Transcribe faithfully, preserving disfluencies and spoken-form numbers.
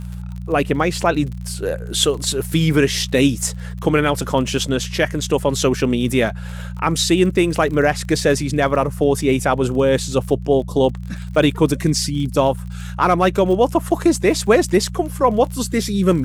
like in my slightly uh, sort of feverish state, coming in and out of consciousness, checking stuff on social media, I'm seeing things like Maresca says he's never had a forty-eight hours worse as a football club that he could have conceived of, and I'm like, oh, well, what the fuck is this? Where's this come from? What does this even